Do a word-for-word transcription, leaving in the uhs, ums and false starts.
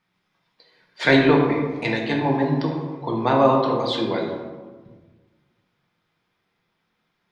Fray Lope, en aquel momento, colmaba otro vaso igual.